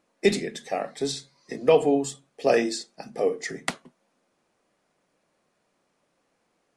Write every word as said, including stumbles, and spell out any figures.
idiot characters in novels, plays, and poetry.